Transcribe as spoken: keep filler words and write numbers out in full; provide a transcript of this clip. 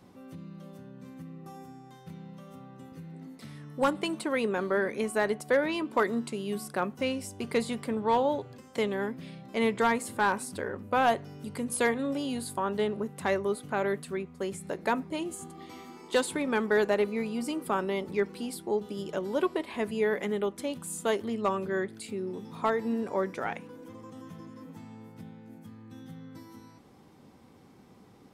One thing to remember is that it's very important to use gum paste because you can roll thinner and it dries faster, but you can certainly use fondant with Tylose powder to replace the gum paste. Just remember that if you're using fondant, your piece will be a little bit heavier and it'll take slightly longer to harden or dry.